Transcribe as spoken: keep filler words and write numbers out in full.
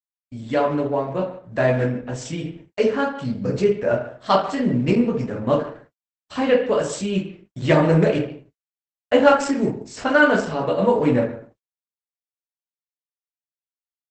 ꯌꯥꯝꯅ ꯋꯥꯡꯕ ꯗꯥꯏꯃꯟ ꯑꯁꯤ ꯑꯩꯍꯥꯛꯀꯤ ꯕꯖꯦꯠꯇ ꯍꯥꯞꯆꯤꯟꯅꯤꯡꯕꯒꯤꯗꯃꯛ ꯍꯥꯏꯔꯛꯄ ꯑꯁꯤ ꯌꯥꯝꯅ ꯉꯛꯏ꯫ ꯑꯩꯍꯥꯛꯁꯤꯕꯨ ꯁꯅꯥꯅ ꯁꯥꯕ ꯑꯃ ꯑꯣꯏꯅ